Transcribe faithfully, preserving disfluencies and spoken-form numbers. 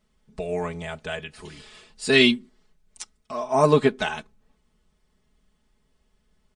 boring, outdated footy. See, I look at that